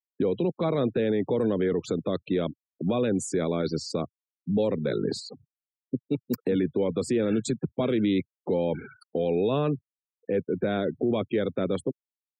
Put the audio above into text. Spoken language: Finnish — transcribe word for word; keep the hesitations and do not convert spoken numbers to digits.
joutunut karanteeniin koronaviruksen takia valensialaisessa bordellissa. Eli tuota, siellä nyt sitten pari viikkoa ollaan. Että tämä kuva kiertää, tästä on